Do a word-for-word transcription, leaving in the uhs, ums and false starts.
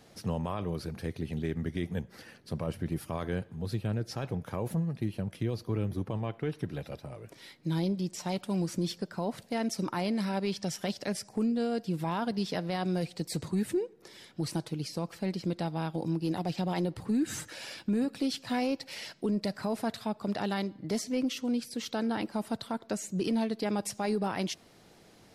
Normalos im täglichen Leben begegnen. Zum Beispiel die Frage, muss ich eine Zeitung kaufen, die ich am Kiosk oder im Supermarkt durchgeblättert habe? Nein, die Zeitung muss nicht gekauft werden. Zum einen habe ich das Recht als Kunde, die Ware, die ich erwerben möchte, zu prüfen. Muss natürlich sorgfältig mit der Ware umgehen. Aber ich habe eine Prüfmöglichkeit und der Kaufvertrag kommt allein deswegen schon nicht zustande. Ein Kaufvertrag, das beinhaltet ja mal zwei Übereinstimmungen.